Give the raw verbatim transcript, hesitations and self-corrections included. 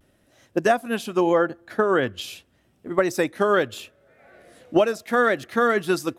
The definition of the word courage. Everybody say courage. What is courage? Courage is the